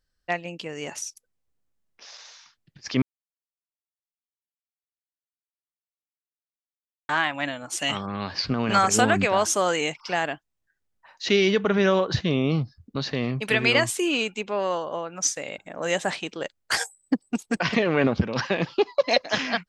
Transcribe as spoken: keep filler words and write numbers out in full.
Alguien que odias. Es que... Ay, bueno, no sé. Ah, es una buena No, solo que pregunta. vos odies, claro. Sí, yo prefiero, sí, no sé, Y pero mira prefiero. si, tipo, o no sé, odias a Hitler. Bueno, pero